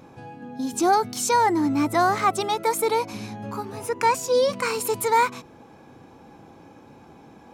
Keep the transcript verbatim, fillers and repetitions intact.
異常気象の謎をはじめとする小難しい解説は